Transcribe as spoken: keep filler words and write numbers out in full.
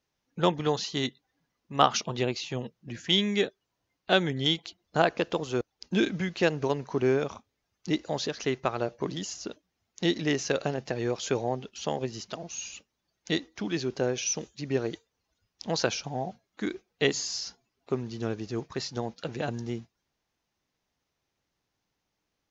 L'ambulancier marche en direction du Fing à Munich à quatorze heures. Le Buchan Broncolor est encerclé par la police et les S A à l'intérieur se rendent sans résistance. Et tous les otages sont libérés, en sachant que S, comme dit dans la vidéo précédente, avait amené